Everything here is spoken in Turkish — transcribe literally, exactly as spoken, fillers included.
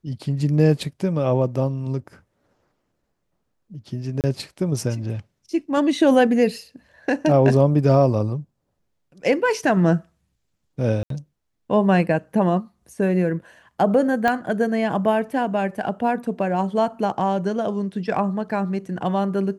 İkinci ne çıktı mı? Avadanlık. İkinci ne çıktı mı Çık- sence? çıkmamış olabilir. Ha, o zaman bir daha alalım. En baştan mı? Ee, Oh my God, tamam söylüyorum. Abana'dan Adana'ya abartı abartı apar topar ahlatla ağdalı avuntucu Ahmak Ahmet'in avandalık